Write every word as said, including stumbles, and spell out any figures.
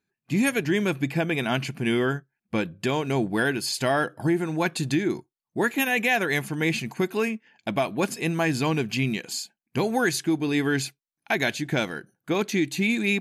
Do you have a dream of becoming an entrepreneur, but don't know where to start or even what to do? Where can I gather information quickly about what's in my zone of genius? Don't worry, school believers, I got you covered. Go to T U E